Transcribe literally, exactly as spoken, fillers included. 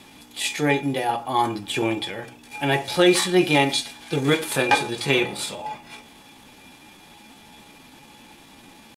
straightened out on the jointer, and I place it against the rip fence of the table saw.